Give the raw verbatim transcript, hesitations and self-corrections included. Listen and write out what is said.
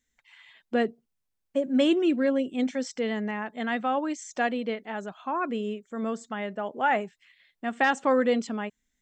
But it made me really interested in that, and I've always studied it as a hobby for most of my adult life. Now fast forward into my